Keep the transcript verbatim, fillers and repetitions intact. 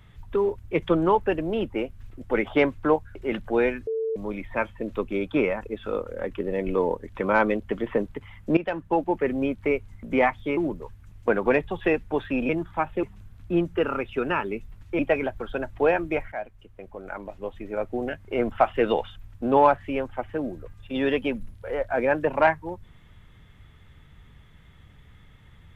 Esto, esto no permite, por ejemplo, el poder movilizarse en toque de queda, eso hay que tenerlo extremadamente presente, ni tampoco permite viaje uno. Bueno, con esto se posibilitan fases interregionales, evita que las personas puedan viajar, que estén con ambas dosis de vacuna, en fase dos, no así en fase uno. Sí, yo diría que eh, a grandes rasgos